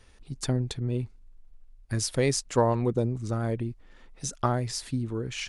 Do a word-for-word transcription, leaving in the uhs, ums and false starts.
He turned to me, his face drawn with anxiety, his eyes feverish.